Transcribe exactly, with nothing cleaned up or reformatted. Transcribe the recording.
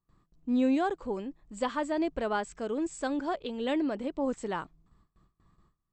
न्यूयॉर्कहून जहाजाने प्रवास करून संघ इंग्लंडमध्ये पोहोचला.